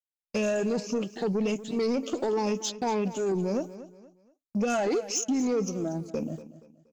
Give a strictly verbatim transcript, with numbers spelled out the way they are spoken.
e, nasıl kabul etmeyip olay çıkardığını gayet yeniyordum ben sana.